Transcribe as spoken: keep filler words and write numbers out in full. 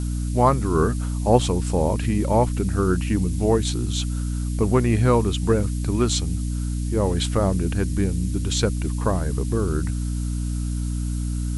Wanderer also thought he often heard human voices, but when he held his breath to listen, he always found it had been the deceptive cry of a bird.